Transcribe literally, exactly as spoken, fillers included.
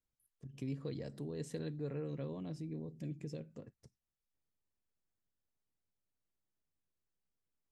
Porque dijo, ya tú puedes ser el guerrero dragón, así que vos tenés que saber todo esto.